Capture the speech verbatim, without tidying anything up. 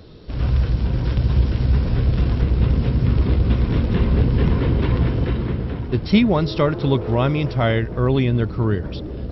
The T one started to look grimy and tired early in their careers.